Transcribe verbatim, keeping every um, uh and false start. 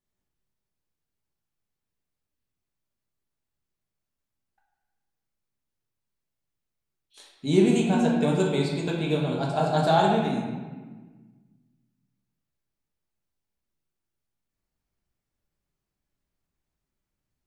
ये भी नहीं खा सकते, मतलब पेस्ट्री तो ठीक है, अच, अच, अचार भी नहीं?